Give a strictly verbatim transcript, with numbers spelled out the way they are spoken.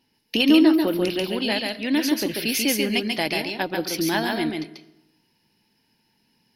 Tiene una forma irregular y una superficie de una hectárea aproximadamente.